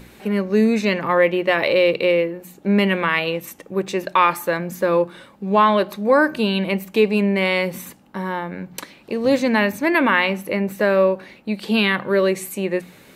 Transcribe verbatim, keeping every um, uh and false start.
an illusion already that it is minimized, which is awesome. So while it's working, it's giving this um, illusion that it's minimized, and so you can't really see this.